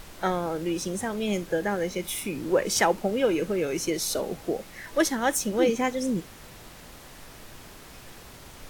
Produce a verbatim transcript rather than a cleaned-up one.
呃旅行上面得到的一些趣味，小朋友也会有一些收获。我想要请问一下，就是你